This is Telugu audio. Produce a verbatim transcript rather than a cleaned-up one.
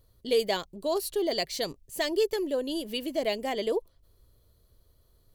లేదా గోష్ఠుల లక్ష్యం సంగీతంలోని వివిధ రంగాలలో